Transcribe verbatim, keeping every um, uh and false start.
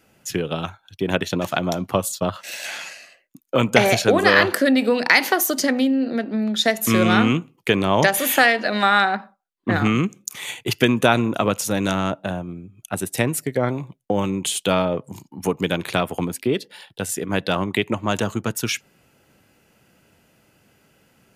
Hörer. Den hatte ich dann auf einmal im Postfach. Und dachte äh, schon ohne so, Ankündigung, einfach so Termin mit einem Geschäftsführer. Mhm, genau. Das ist halt immer, ja. Mhm. Ich bin dann aber zu seiner ähm, Assistenz gegangen und da wurde mir dann klar, worum es geht. Dass es eben halt darum geht, nochmal darüber zu sprechen.